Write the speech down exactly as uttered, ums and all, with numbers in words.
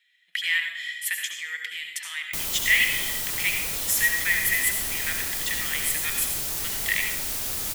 p m Central European Time each day. Booking also closes on the eleventh of July, so that's on Monday.